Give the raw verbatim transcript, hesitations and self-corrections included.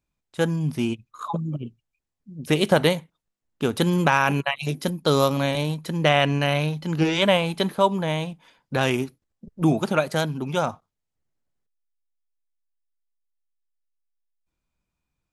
Chân gì không thì dễ thật đấy. Kiểu chân bàn này, chân tường này, chân đèn này, chân ghế này, chân không này, đầy đủ các thể loại chân, đúng chưa?